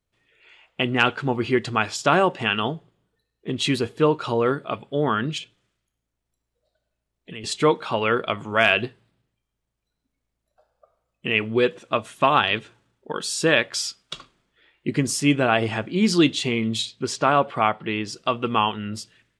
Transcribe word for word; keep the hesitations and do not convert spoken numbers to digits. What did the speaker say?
And now come over here to my style panel and choose a fill color of orange and a stroke color of red and a width of five or six. You can see that I have easily changed the style properties of the mountains